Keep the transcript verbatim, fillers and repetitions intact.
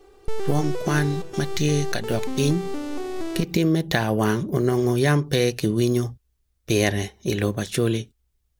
Rom kwan ma tye ka dok piny ki tim me tar wang onongo yam pe ki winyo pire i lobo acholi.